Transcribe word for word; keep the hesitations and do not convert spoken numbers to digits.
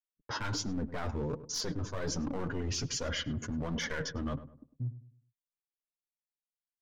Passing the gavel signifies an orderly succession from one chair to another.